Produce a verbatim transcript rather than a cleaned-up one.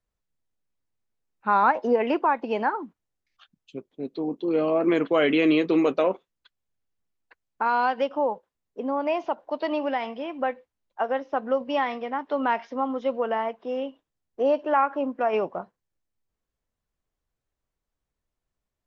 हाँ, yearly party है ना। अच्छा अच्छा, तो तो यार मेरे को आइडिया नहीं है, तुम बताओ। आ देखो, इन्होंने सबको तो नहीं बुलाएंगे, बट अगर सब लोग भी आएंगे ना तो मैक्सिमम मुझे बोला है कि एक लाख एम्प्लॉय होगा।